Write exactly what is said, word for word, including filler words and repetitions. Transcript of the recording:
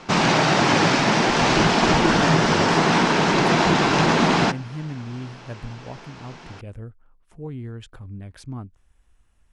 And him and me have been walking out together four years come next month.